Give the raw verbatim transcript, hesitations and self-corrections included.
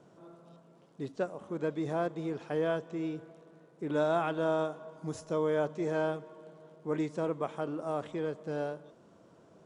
لتأخذ بهذه الحياة إلى أعلى مستوياتها ولتربح الآخرة